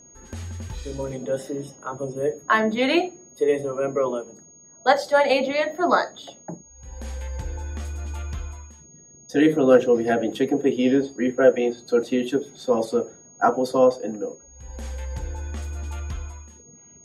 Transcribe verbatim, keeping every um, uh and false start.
Good morning, Dusters. I'm Jose. I'm Judy. Today's November eleventh. Let's join Adrian for lunch. Today for lunch we'll be having chicken fajitas, refried beans, tortilla chips, salsa, applesauce, and milk.